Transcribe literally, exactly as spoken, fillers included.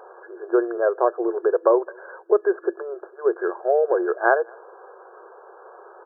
If you're joining me now to talk a little bit about what this could mean to you at your home or your attic,